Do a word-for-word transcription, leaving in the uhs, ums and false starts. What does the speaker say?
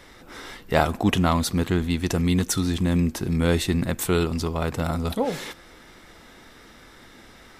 ja, gute Nahrungsmittel wie Vitamine zu sich nimmt, Möhrchen, Äpfel und so weiter. Also oh.